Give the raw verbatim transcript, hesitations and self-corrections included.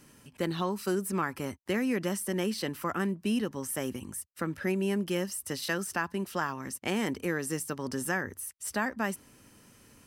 Then Whole Foods Market. They're your destination for unbeatable savings. From premium gifts to show-stopping flowers and irresistible desserts. Start by